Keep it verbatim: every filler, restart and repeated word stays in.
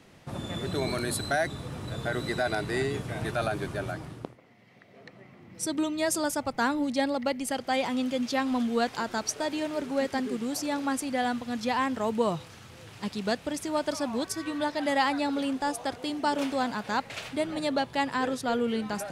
Itu memenuhi spek, baru kita nanti kita lanjutkan lagi. Sebelumnya Selasa petang, hujan lebat disertai angin kencang membuat atap Stadion Werguwetan Kudus yang masih dalam pengerjaan roboh. Akibat peristiwa tersebut, sejumlah kendaraan yang melintas tertimpa runtuhan atap dan menyebabkan arus lalu lintas